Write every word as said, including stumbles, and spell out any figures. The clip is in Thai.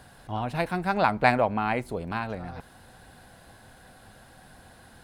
อ๋อใช่ข้างๆหลังแปลงดอกไม้สวยมากเลยนะครับ